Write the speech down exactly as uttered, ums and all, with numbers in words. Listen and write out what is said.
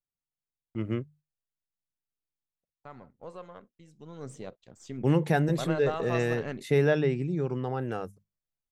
Hı hı. Tamam. O zaman biz bunu nasıl yapacağız? Şimdi Bunu kendin şimdi bana daha fazla e, hani şeylerle ilgili yorumlaman lazım.